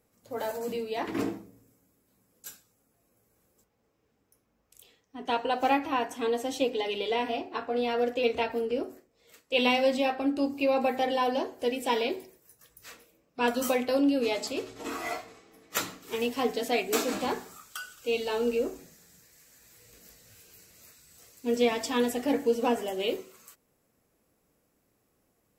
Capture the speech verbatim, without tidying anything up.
थोडा होऊ देऊया। आता आपला पराठा छान असा शेकला गेलेला आहे। आपण यावर तेल टाकून देऊ। तेलाऐवजी आपण तूप किंवा बटर लावलं तरी चालेल। बाजू पलटवून घेऊ याची आणि खालच्या साईडने सुद्धा तेल लावून घेऊ, म्हणजे हा छान असा खरपूस भाजला जाईल।